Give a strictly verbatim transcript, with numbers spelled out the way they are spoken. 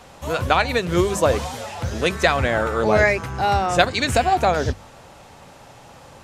Not even moves like Link down air or, or like, like um, seven, even seven out down air.